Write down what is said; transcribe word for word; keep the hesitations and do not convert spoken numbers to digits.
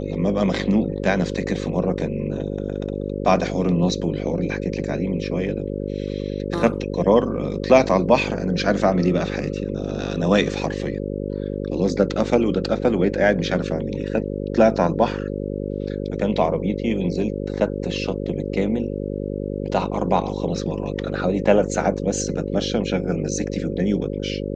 لما ابقى مخنوق بتاع، انا افتكر في مره كان آه، بعد حوار النصب والحوار اللي حكيت لك عليه من شويه ده، اه. خدت قرار، آه، طلعت على البحر. انا مش عارف اعمل ايه بقى في حياتي، انا انا واقف حرفيا، خلاص ده اتقفل وده اتقفل وبقيت قاعد مش عارف اعمل ايه. خدت طلعت على البحر، ركنت عربيتي ونزلت خدت الشط بالكامل بتاع اربع او خمس مرات. انا حوالي ثلاث ساعات بس بتمشى، مشغل مزيكتي في وداني وبتمشى.